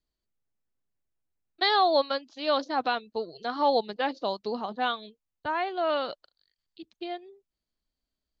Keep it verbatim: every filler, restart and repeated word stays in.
没有，我们只有下半部，然后我们在首都好像待了一天，